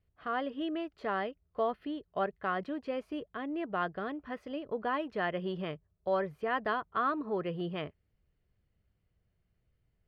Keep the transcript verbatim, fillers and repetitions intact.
हाल ही में चाय, कॉफी और काजू जैसी अन्य बागान फसलें उगाई जा रही हैं और ज़्यादा आम हो रही हैं।